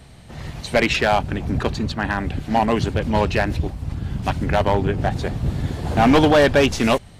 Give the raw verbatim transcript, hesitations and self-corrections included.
It's very sharp and it can cut into my hand. Mono's a bit more gentle. I can grab hold of it better. Now another way of baiting up